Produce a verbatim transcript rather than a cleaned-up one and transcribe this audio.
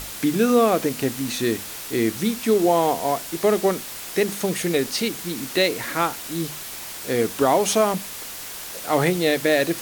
billeder, den kan vise øh, videoer, og i bund og grund den funktionalitet, vi i dag har i øh, browser, afhængig af, hvad er det